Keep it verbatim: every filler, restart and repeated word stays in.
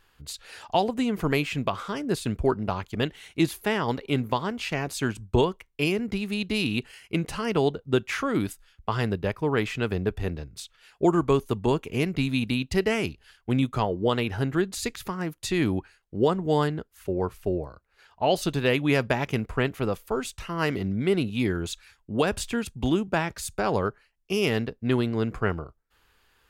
All of the information behind this important document is found in von Schatzer's book and D V D entitled The Truth Behind the Declaration of Independence. Order both the book and D V D today when you call one eight hundred, six five two, one one four four. Also today, we have back in print for the first time in many years, Webster's Blueback Speller and New England Primer.